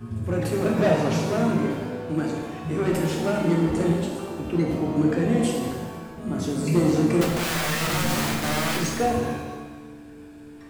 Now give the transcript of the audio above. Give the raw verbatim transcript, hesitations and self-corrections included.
В противогаза шланги, значит, и в эти шланги металлическую трубку в наконечник, значит, здесь закрепляют,